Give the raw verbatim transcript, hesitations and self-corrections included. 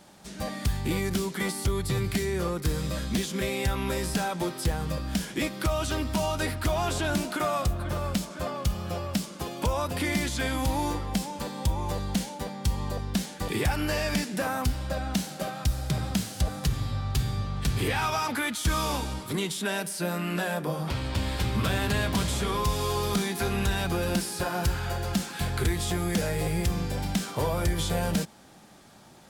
Іду крізь сутінки один, між мріями й забуттям, і кожен подих, кожен крок, поки живу, я не віддам. Я вам кричу в нічне це небо, мене почуйте небеса, кричу я їм, ой вже не